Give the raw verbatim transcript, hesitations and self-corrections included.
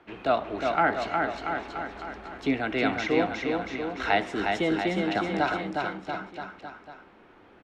到五十二节，经上这样说：孩子渐渐长大，